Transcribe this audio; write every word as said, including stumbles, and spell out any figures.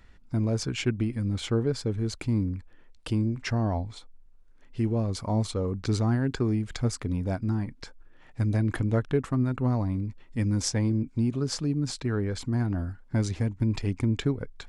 unless it should be in the service of his king, King Charles. He was, also, desired to leave Tuscany that night, and then conducted from the dwelling in the same needlessly mysterious manner as he had been taken to it.